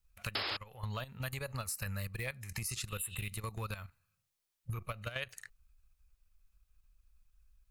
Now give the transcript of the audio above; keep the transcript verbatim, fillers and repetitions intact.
Таро онлайн на девятнадцатое ноября две тысячи двадцать третьего года. Выпадает